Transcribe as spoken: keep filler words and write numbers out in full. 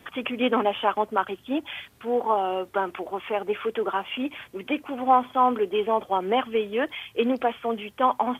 particulier dans la Charente-Maritime pour euh, ben, pour refaire des photographies. Nous découvrons ensemble des endroits merveilleux et nous passons du temps ensemble